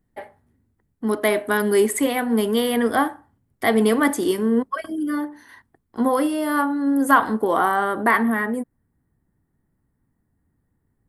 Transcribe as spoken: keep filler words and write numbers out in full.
một tệp và người xem người nghe nữa, tại vì nếu mà chỉ mỗi mỗi um, giọng của bạn Hòa Minzy